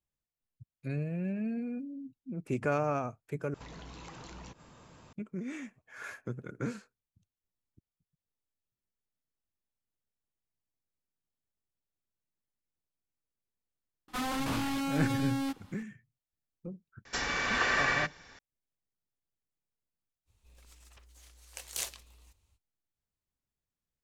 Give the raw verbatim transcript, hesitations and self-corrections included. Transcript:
อืมพี่ก็พี่ก็อ๋อ